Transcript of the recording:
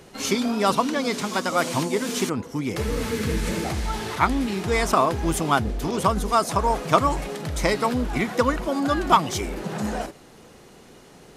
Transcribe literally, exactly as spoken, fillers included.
오십육 명의 참가자가 경기를 치른 후에 각 리그에서 우승한 두 선수가 서로 겨뤄 최종 일 등을 뽑는 방식.